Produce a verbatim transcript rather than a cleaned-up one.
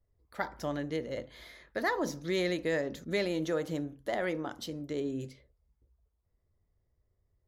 cracked on and did it. But that was really good. Really enjoyed him very much indeed.